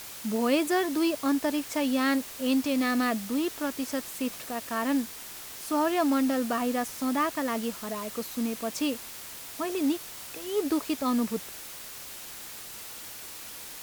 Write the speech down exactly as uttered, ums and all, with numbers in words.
Voyager दुई अन्तरिक्ष यान एन्टेनामा दुई प्रतिशत सिफ्टका कारण सौर्यमण्डलबाहिर सदाका लागि हराएको सुनेपछि मैले निकै दुखित अनुभूत